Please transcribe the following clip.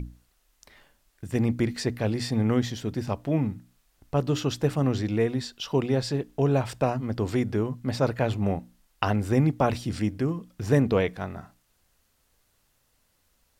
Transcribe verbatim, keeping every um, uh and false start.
Δεν υπήρξε καλή συνεννόηση στο τι θα πούν. Πάντως ο Στέφανος Ζηλέλης σχολίασε όλα αυτά με το βίντεο με σαρκασμό. Αν δεν υπάρχει βίντεο, δεν το έκανα.